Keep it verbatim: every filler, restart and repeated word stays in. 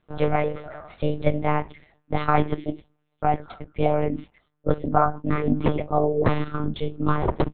Derice stated that the height of its first appearance was about nine hundred miles.